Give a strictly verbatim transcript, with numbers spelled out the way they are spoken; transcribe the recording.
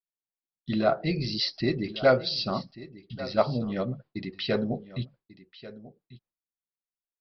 Il a existé des clavecins, des harmoniums et des pianos, et